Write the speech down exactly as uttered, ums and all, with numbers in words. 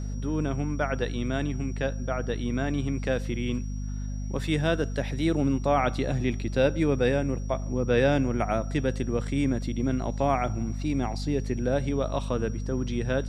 دونهم بعد إيمانهم, بعد إيمانهم كافرين. وفي هذا التحذير من طاعة أهل الكتاب وبيان, وبيان العاقبة الوخيمة لمن أطاعهم في معصية الله وأخذ بتوجيهات